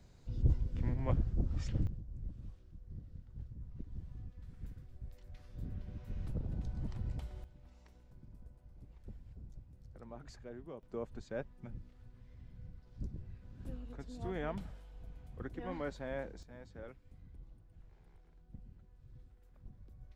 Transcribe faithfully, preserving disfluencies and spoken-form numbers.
Max schreef überhaupt da auf der Seite. Ja, kannst du ihm? Oder gib ja. mir mal sein, sein Seil.